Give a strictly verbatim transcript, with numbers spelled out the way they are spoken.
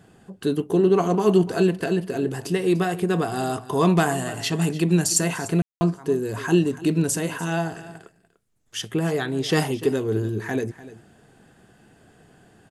تحط كل دول على بعض وتقلب تقلب تقلب، هتلاقي بقى كده بقى القوام بقى شبه الجبنة السايحة، كأنك عملت حلة جبنة سايحة، شكلها يعني شهي كده بالحالة دي.